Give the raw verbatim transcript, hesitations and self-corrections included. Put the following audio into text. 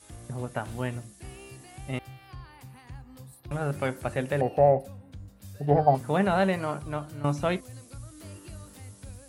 Qué juego tan bueno. Eh, después pasé el tele. Bueno, dale, no, no, no soy